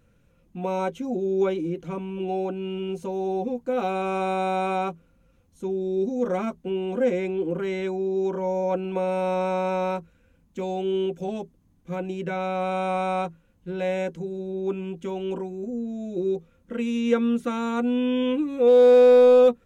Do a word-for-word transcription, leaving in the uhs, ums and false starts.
มาช่วยทำงนโศกาสู่รักเร่งเร็วร้อนมาจงพบพนิดาและทูลจงรู้เรียมสัน